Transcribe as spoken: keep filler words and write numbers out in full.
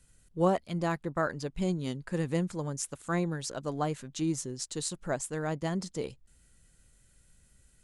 What, in Doctor Barton's opinion, could have influenced the framers of the life of Jesus to suppress their identity?